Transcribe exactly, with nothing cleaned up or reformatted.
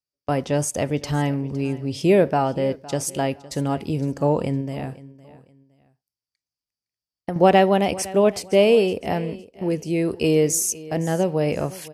by just every time we, we hear about it, just like to not even go in there. And what I want to explore today um, with you is another way of